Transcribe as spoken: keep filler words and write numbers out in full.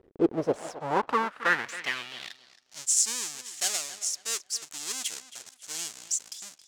It was a smoking furnace down there, and soon the fellow and spokes would be injured by the flames and heat.